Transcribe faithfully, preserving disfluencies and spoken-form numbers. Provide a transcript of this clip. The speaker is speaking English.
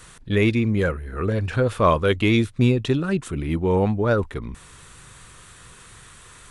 Lady Muriel and her father gave me a delightfully warm welcome.